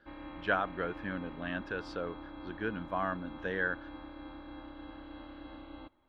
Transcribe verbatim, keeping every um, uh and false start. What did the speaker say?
job growth here in Atlanta, so there's a good environment there.